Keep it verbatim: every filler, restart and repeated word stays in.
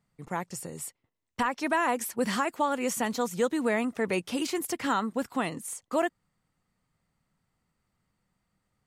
practices. Pack your bags with high-quality essentials you'll be wearing for vacations to come with Quince. Go to